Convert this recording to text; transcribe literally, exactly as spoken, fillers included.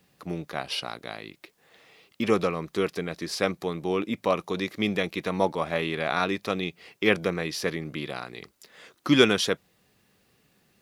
munkásságáig. Irodalomtörténeti szempontból iparkodik mindenkit a maga helyére állítani, érdemei szerint bírálni. Különösebb